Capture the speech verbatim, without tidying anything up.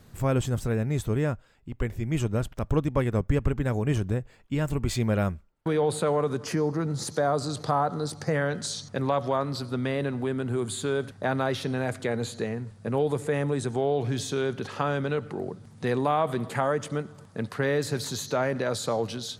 φάλος στην Αυστραλιανή ιστορία, υπενθυμίζοντας τα πρότυπα για τα οποία πρέπει να αγωνίζονται οι άνθρωποι σήμερα. We also honour the children, spouses, partners, parents and loved ones of the men and women who have served our nation in Afghanistan and all the families of all who served at home and abroad. Their love, encouragement and prayers have sustained our soldiers